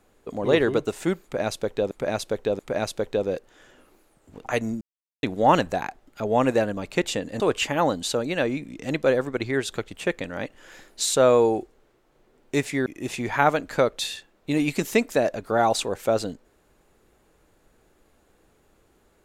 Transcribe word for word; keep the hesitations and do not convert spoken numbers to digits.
bit more mm-hmm. later, but the food aspect of it, aspect of it, aspect of it, I really wanted that. I wanted that in my kitchen, and so a challenge. So you know, you, anybody, everybody here has cooked a chicken, right? So if you're if you haven't cooked, you know, you can think that a grouse or a pheasant